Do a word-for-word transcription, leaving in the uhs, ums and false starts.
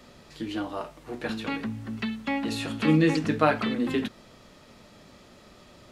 qui viendra vous perturber. Et surtout, n'hésitez pas à communiquer tout